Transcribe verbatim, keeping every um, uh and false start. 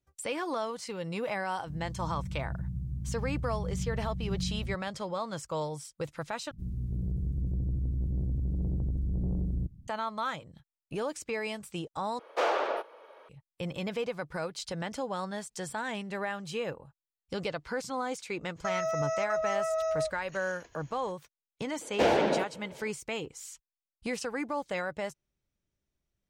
Say hello to a new era of mental health care. Cerebral is here to help you achieve your mental wellness goals with professional and online. You'll experience the all an innovative approach to mental wellness designed around you. You'll get a personalized treatment plan from a therapist, prescriber, or both in a safe and judgment-free space. Your Cerebral therapist